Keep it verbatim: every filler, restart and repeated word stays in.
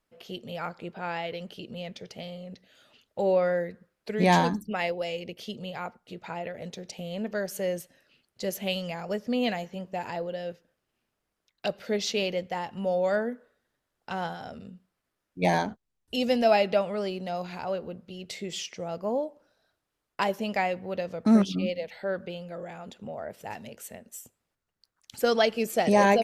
keep me occupied and keep me entertained, or threw yeah. trips my way to keep me occupied or entertained versus just hanging out with me. And I think that I would have appreciated that more. Um, yeah. Even though I don't really know how it would be to struggle, I think I would have appreciated mm-hmm. her being around more, if that makes sense. So like you said, yeah, it's